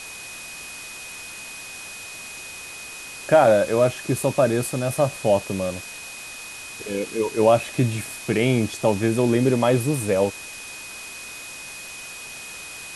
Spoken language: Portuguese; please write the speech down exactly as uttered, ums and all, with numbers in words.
Cara, eu acho que só apareço nessa foto, mano. Eu, eu, eu acho que de frente, talvez eu lembre mais do Zell.